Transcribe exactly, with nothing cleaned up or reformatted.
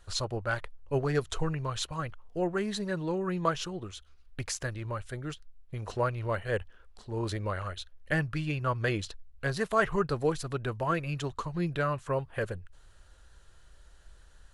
A supple back, a way of turning my spine, or raising and lowering my shoulders, extending my fingers, inclining my head, closing my eyes, and being amazed, as if I'd heard the voice of a divine angel coming down from heaven.